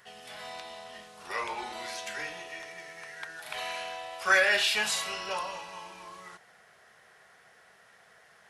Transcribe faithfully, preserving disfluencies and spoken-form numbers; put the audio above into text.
grows drear, precious Lord.